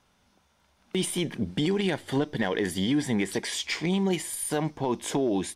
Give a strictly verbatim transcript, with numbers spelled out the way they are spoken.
You see, the beauty of Flipnote is using these extremely simple tools